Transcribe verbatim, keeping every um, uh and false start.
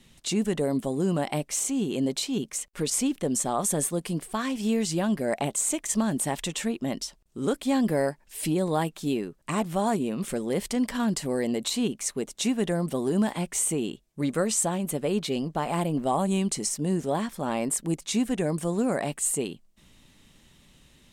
Juvederm Voluma X C in the cheeks perceived themselves as looking five years younger at six months after treatment. Look younger, feel like you. Add volume for lift and contour in the cheeks with Juvederm Voluma X C. Reverse signs of aging by adding volume to smooth laugh lines with Juvederm Volure X C.